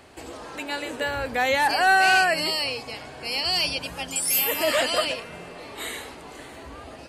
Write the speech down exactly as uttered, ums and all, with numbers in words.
Tinggalin tuh gaya euy. Gaya euy jadi panitia euy.